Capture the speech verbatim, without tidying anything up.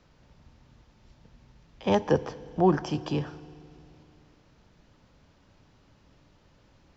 этот мультики